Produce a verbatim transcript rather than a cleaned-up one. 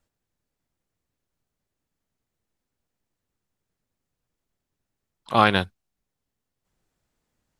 Aynen.